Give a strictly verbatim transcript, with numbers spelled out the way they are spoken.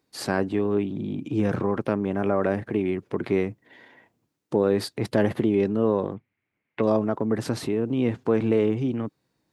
ensayo y, y error también a la hora de escribir, porque puedes estar escribiendo toda una conversación y después lees y no